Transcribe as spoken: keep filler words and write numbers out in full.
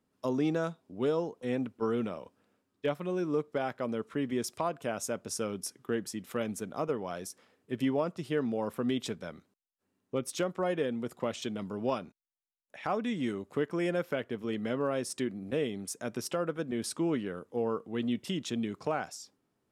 Alina, Will, and Bruno. Definitely look back on their previous podcast episodes, Grapeseed Friends and otherwise, if you want to hear more from each of them. Let's jump right in with question number one. How do you quickly and effectively memorize student names at the start of a new school year or when you teach a new class?